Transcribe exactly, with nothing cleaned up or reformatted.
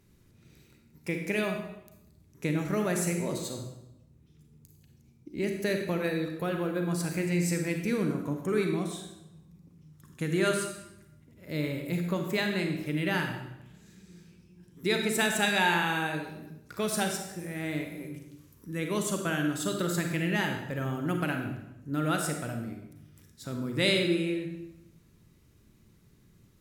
que creo que nos roba ese gozo. Y este es por el cual volvemos a Génesis veintiuno. Concluimos que Dios eh, es confiable en general. Dios quizás haga cosas eh, de gozo para nosotros en general, pero no para mí. No lo hace para mí. Soy muy débil.